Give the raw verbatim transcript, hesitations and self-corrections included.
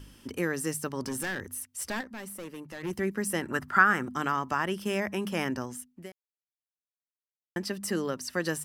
irresistible desserts. Start by saving thirty-three percent with Prime on all body care and candles. Then bunch of tulips for just